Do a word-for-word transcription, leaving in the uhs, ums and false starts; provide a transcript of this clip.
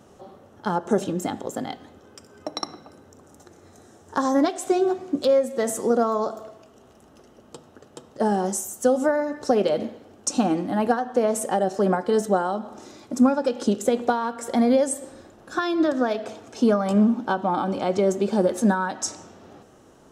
uh, perfume samples in it. Uh, the next thing is this little uh, silver-plated tin, and I got this at a flea market as well. It's more of like a keepsake box, and it is kind of like peeling up on, on the edges because it's not